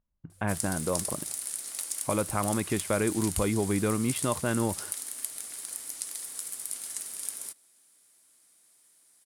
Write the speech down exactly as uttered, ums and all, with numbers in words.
عرض اندام کنه. حالا تمام کشورهای اروپایی هویدا رو میشناختن و